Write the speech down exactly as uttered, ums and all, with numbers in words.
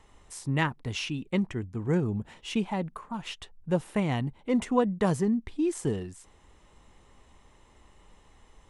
snapped as she entered the room, she had crushed the fan into a dozen pieces.